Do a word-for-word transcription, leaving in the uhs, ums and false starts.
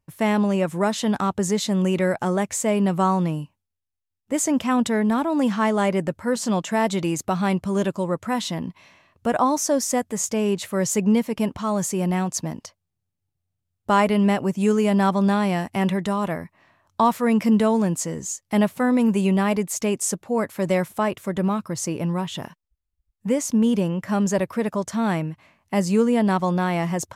family of Russian opposition leader Alexei Navalny. This encounter not only highlighted the personal tragedies behind political repression, but also set the stage for a significant policy announcement. Biden met with Yulia Navalnaya and her daughter, offering condolences and affirming the United States' support for their fight for democracy in Russia. This meeting comes at a critical time, as Yulia Navalnaya has